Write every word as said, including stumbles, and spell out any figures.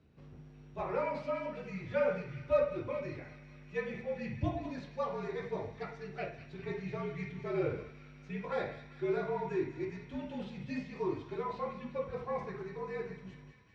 Par l'ensemble des jeunes du peuple vendéen, qui avaient fondé beaucoup d'espoir dans les réformes, car c'est vrai, ce qu'a dit Jean-Louis tout à l'heure. C'est vrai que la Vendée était tout aussi désireuse que l'ensemble du peuple français, que les Vendéens étaient tous